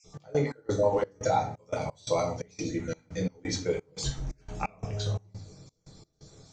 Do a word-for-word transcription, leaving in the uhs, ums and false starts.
I think Kirk was all the way at the top of the house, so I don't think she's even in the least bit of risk. I don't think so.